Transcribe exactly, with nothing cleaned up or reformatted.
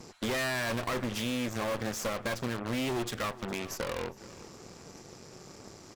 Yeah, and the R P Gs and all that kind of stuff. That's when it really took off for me. So